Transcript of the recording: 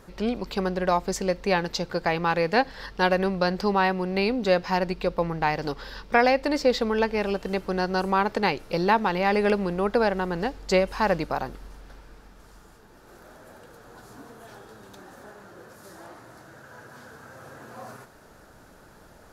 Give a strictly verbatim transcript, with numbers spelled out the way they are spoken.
മുഖ്യമന്ത്രിയുടെ ഓഫീസിലെത്തിയാണ് ചെക്ക് കൈമാറിയത്. നടനും ബന്ധുവുമായ മുന്നയും ജയഭാരതിക്കൊപ്പം ഉണ്ടായിരുന്നു. പ്രളയത്തിന് ശേഷമുള്ള കേരളത്തിന്റെ പുനർനിർമ്മാണത്തിനായി എല്ലാ മലയാളികളും മുന്നോട്ട് വരണമെന്ന് ജയഭാരതി പറഞ്ഞു.